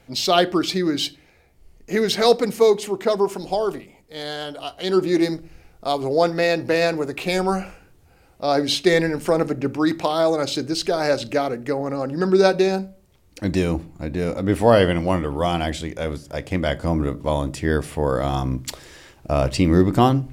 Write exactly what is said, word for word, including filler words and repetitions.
in Cyprus. He was he was helping folks recover from Harvey, and I interviewed him. I was a one-man band with a camera. Uh, he was standing in front of a debris pile, and I said, "This guy has got it going on." You remember that, Dan? I do, I do. Before I even wanted to run, actually, I was I came back home to volunteer for um, uh, Team Rubicon.